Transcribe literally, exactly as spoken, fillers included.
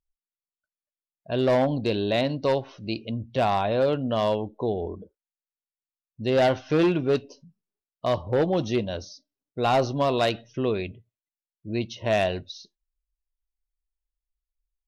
along the length of the entire nerve cord. They are filled with a homogeneous plasma-like fluid which helps